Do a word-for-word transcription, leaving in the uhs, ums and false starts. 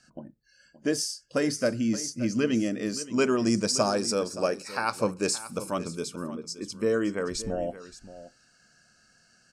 This place that he's he's living in is literally the size of like half of this the front of this room. It's it's very very small.